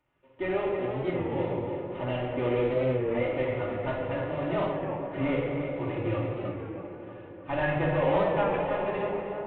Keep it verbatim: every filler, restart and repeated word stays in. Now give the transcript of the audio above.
끌어오기로 하나님께 올려드린 가액을 감사 찬송은요, 그의 고백이었습니다. 하나님께서 온 땅을 창조되셨고